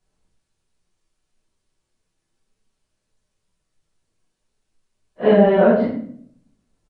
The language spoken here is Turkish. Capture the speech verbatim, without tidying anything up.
Ee, açık